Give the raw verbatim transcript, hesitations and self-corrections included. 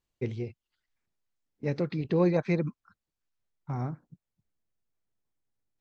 के लिए, या तो टीटो या फिर, हाँ